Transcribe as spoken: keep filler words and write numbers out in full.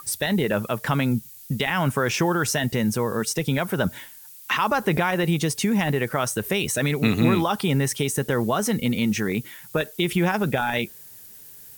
suspended, of, of coming down for a shorter sentence or, or sticking up for them. How about the guy that he just two-handed across the face? I mean, mm-hmm. we're lucky in this case that there wasn't an injury, but if you have a guy